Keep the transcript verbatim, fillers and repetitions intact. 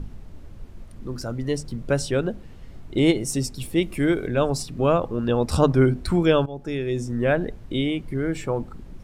Donc c'est un business qui me passionne. Et c'est ce qui fait que là, en six mois, on est en train de tout réinventer Resignal et que je suis en...